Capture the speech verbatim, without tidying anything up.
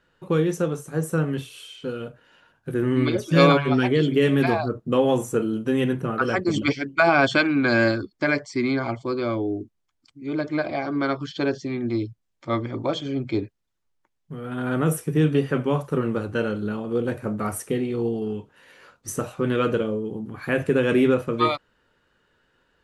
كويسة بس حاسسها مش م- هتنشهر هو عن ما حدش المجال جامد بيحبها. وهتبوظ الدنيا اللي انت ما معدلها حدش كلها. بيحبها عشان آه، ثلاث سنين على الفاضي، او يقول لك لا يا عم انا اخش ثلاث سنين ليه؟ فما بيحبوهاش عشان كده. ناس كتير بيحبوها أكتر من بهدلة، اللي هو بيقول لك هبقى عسكري وبيصحوني بدري وحاجات كده غريبة.